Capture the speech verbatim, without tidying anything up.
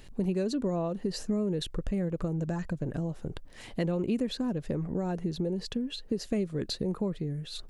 When he goes abroad, his throne is prepared upon the back of an elephant, and on either side of him ride his ministers, his favorites, and courtiers.